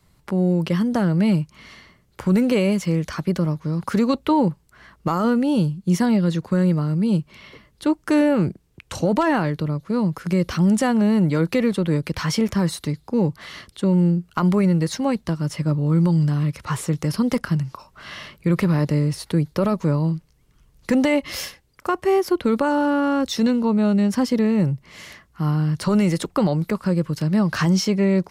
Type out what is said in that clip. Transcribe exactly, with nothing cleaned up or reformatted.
보게 한 다음에 보는 게 제일 답이더라고요. 그리고 또 마음이 이상해가지고 고양이 마음이 조금 더 봐야 알더라고요. 그게 당장은 열 개를 줘도 열 개 다 싫다 할 수도 있고 좀 안 보이는데 숨어 있다가 제가 뭘 먹나 이렇게 봤을 때 선택하는 거 이렇게 봐야 될 수도 있더라고요. 근데 카페에서 돌봐주는 거면은 사실은 아 저는 이제 조금 엄격하게 보자면 간식을